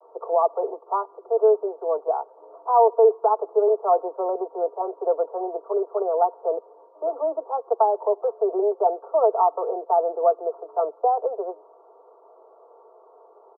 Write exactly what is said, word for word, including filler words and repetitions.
to cooperate with prosecutors in Georgia. Powell faced racketeering charges related to attempts at overturning the twenty twenty election. She agreed to testify at court proceedings and could offer insight into what Mister Trump said into his